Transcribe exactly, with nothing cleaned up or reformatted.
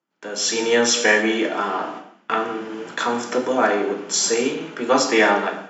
the seniors very uh uncomfortable I would say because they are like